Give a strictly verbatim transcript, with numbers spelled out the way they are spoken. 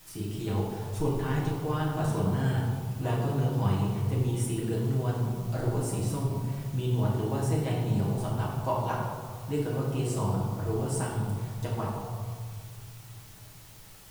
สีเขียวส่วนท้ายจะกว้างกว่าส่วนหน้าแล้วก็เนื้อหอยจะมีสีเหลืองนวลหรือว่าสีส้มมีหนวดหรือว่าเส้นใยเหนียวสำหรับเกาะหลักเรียกกันว่าเกสรหรือว่าสังจังหวัด